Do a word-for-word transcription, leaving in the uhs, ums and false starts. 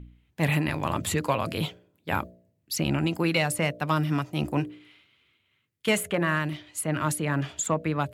perheneuvolan psykologi. Ja siinä on niin kuin idea se, että vanhemmat niin kuin keskenään sen asian sopivat